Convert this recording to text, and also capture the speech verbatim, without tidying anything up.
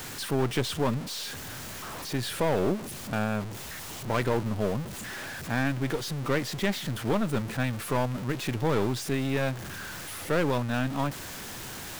It's for Just Once. This is Foal um, by Golden Horn, and we got some great suggestions. One of them came from Richard Hoyles, the uh, very well known